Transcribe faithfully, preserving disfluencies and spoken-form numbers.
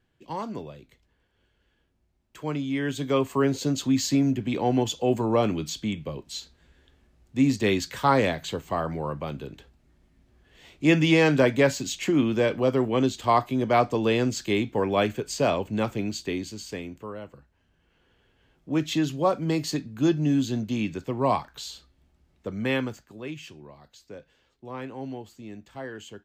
on the lake. Twenty years ago, for instance, we seemed to be almost overrun with speedboats. These days, kayaks are far more abundant. In the end, I guess it's true that whether one is talking about the landscape or life itself, nothing stays the same forever. Which is what makes it good news indeed that the rocks, the mammoth glacial rocks that line almost the entire circumference